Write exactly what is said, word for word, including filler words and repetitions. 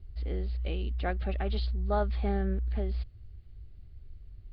is a drug push. I just love him because